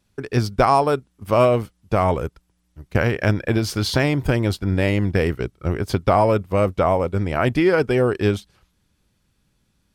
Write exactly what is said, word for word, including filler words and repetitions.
is Dalet Vav Dalet, okay? And it is the same thing as the name David. It's a Dalet Vav Dalet. And the idea there is